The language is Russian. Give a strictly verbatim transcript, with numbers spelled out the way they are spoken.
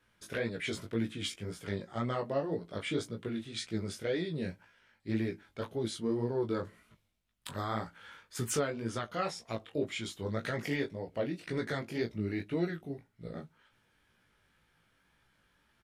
настроения, общественно-политические настроения, а наоборот, общественно-политические настроения или такой своего рода а, социальный заказ от общества на конкретного политика, на конкретную риторику, да,